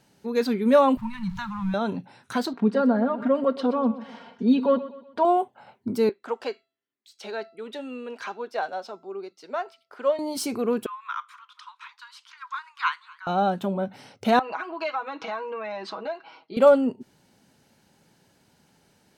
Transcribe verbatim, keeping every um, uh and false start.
미국에서 유명한 공연이 있다 그러면 가서 보잖아요. 그런 것처럼 이것도 이제 그렇게 제가 요즘은 가보지 않아서 모르겠지만 그런 식으로 좀 앞으로도 더 발전시키려고 하는 게 아닐까. 정말 대학 한국에 가면 대학로에서는 이런